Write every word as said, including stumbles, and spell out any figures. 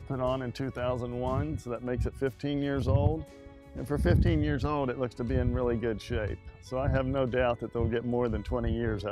put on in two thousand one, so that makes it fifteen years old. And for fifteen years old, it looks to be in really good shape. So I have no doubt that they'll get more than twenty years out